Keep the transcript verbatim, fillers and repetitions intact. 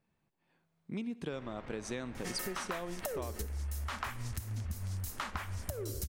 Minitrama apresenta especial Inktober.